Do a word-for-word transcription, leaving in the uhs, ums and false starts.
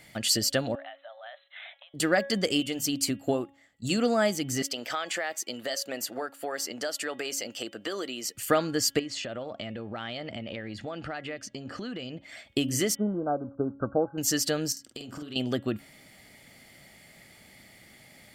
Launch System, or S L S, directed the agency to, quote, utilize existing contracts, investments, workforce, industrial base, and capabilities from the Space Shuttle and Orion and Ares one projects, including existing United States propulsion systems, including liquid